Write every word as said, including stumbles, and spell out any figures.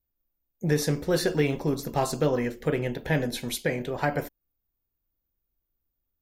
This implicitly includes the possibility of putting independence from Spain to a hypothetical